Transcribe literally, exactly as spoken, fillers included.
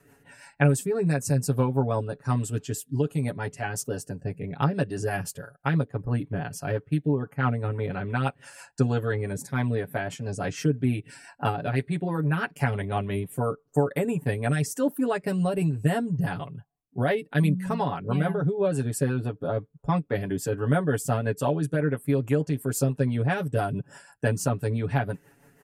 And I was feeling that sense of overwhelm that comes with just looking at my task list and thinking, I'm a disaster. I'm a complete mess. I have people who are counting on me and I'm not delivering in as timely a fashion as I should be. Uh, I have people who are not counting on me for, for anything. And I still feel like I'm letting them down. Right? I mean, come on. Remember, yeah. who was it who said, it was a, a punk band who said, remember, son, it's always better to feel guilty for something you have done than something you haven't